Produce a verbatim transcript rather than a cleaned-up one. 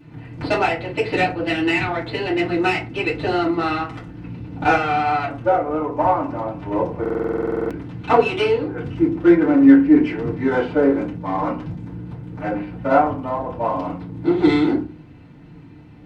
somebody to fix it up within an hour or two, and then we might give it to them. Uh, uh, got a little bond envelope. Uh, oh, you do? Keep freedom in your future with U S savings bond. And it's a thousand dollar bond. Mm-hmm.